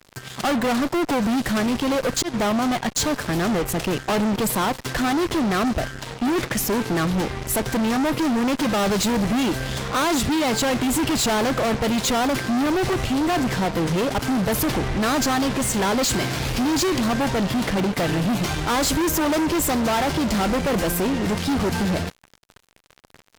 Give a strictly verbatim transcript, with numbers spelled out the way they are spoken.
और ग्राहकों को भी खाने के लिए उचित दामों में अच्छा खाना मिल सके और उनके साथ खाने के नाम पर लूट खसूट न हो। सख्त नियमों के होने के बावजूद भी आज भी एच आर टी सी के चालक और परिचालक नियमों को ठेंगा दिखाते हुए अपनी बसों को ना जाने किस लालच में निजी ढाबों पर ही खड़ी कर रहे हैं। आज भी सोलन के समवारा के ढाबे पर बसें रुकी होती है।